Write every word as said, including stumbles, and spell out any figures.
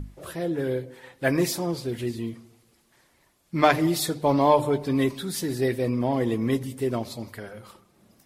Après le, la naissance de Jésus, Marie, cependant, retenait tous ces événements et les méditait dans son cœur.